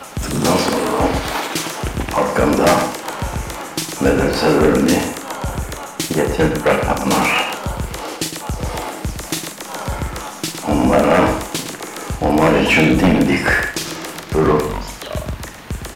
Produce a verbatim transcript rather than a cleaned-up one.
Hakkında medreselerini getirdiler onlar. Onlara, onlar için dimdik durup